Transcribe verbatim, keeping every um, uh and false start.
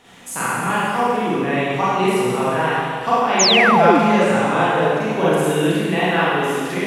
สามารถเข้าไปอยู่ในฮอตลิสต์ของเขาได้เข้าไปแน่นอนที่จะสามารถเดินที่ควรซื้อที่แนะนำเลยซื้อ